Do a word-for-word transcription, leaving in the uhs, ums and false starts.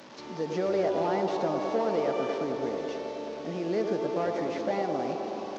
the Joliet limestone for the Upper Free Bridge. And he lived with the Partridge family